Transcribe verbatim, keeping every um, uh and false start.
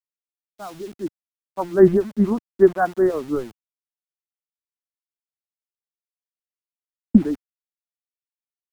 Tạo miễn dịch, phòng lây nhiễm virus viêm gan B ở người. Chỉ định